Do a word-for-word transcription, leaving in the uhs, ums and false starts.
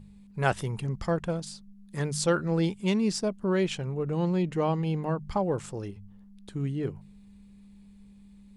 Nothing can part us, and certainly any separation would only draw me more powerfully to you.